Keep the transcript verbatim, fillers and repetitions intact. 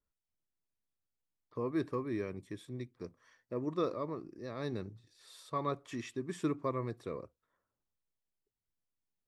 Tabii tabii, yani kesinlikle. Ya burada ama ya aynen sanatçı işte bir sürü parametre var.